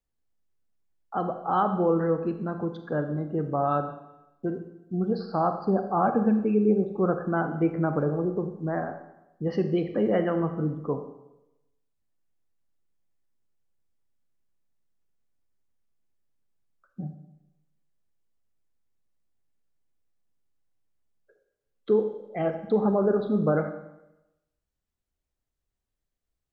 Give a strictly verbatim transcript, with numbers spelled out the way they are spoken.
अब आप बोल रहे हो कि इतना कुछ करने के बाद फिर मुझे सात से आठ घंटे के लिए उसको रखना देखना पड़ेगा मुझे तो। मैं जैसे देखता ही रह जाऊंगा फ्रिज को। तो ऐ- तो हम अगर उसमें बर्फ।